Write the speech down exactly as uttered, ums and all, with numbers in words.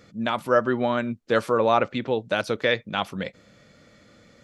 Not for everyone. There for a lot of people. That's okay. Not for me.